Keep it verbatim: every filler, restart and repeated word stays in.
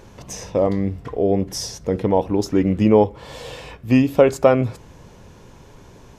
Ähm, und dann können wir auch loslegen. Dino, wie fällt dein